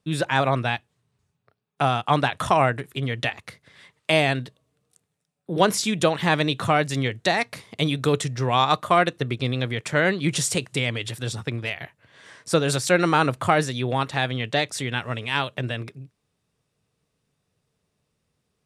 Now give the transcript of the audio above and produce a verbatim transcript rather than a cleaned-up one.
ooze out on that uh, on that card in your deck. And once you don't have any cards in your deck and you go to draw a card at the beginning of your turn, you just take damage if there's nothing there. So there's a certain amount of cards that you want to have in your deck so you're not running out, and then